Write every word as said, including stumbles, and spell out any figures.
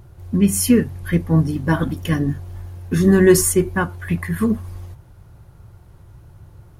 Messieurs, répondit Barbicane, je ne le sais pas plus que vous.